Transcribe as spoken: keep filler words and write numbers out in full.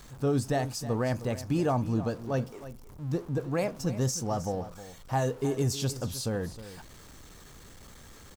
those decks, the ramp decks, beat on blue, but like the, the ramp to this level has is just absurd.